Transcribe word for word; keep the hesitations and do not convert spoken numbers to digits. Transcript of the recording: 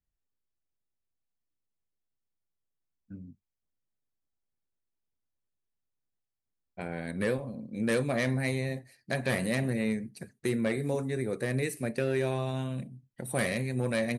Ừ. À, nếu nếu mà em hay đang trẻ như em thì chắc tìm mấy cái môn như kiểu tennis mà chơi cho cho khỏe ấy. Cái môn này anh